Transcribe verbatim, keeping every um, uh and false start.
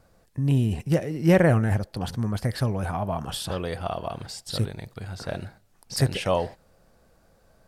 Niin, Jere on ehdottomasti mun mielestä, eikö se ollut ihan avaamassa? Se oli ihan avaamassa, se, se oli niinku ihan sen, sen se, show.